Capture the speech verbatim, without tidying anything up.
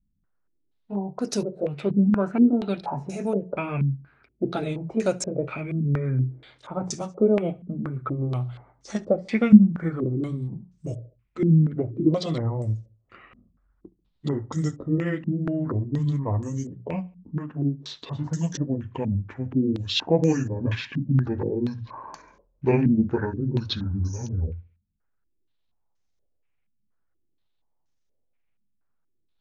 어 그쵸, 그쵸. 저도 한번 생각을 다시 해 보니까 약간 엠티 같은 데 가면은 다 같이 막 끓여 먹고 보니까 살짝 시간 돼서 라면 먹긴 먹기도 하잖아요. 네. 근데 그래도 라면은 라면이니까 그래도 다시 생각해 보니까 저도 식어버린 라면이 조금 더 나은 나은 것 같다라는 생각이 들기는 하네요.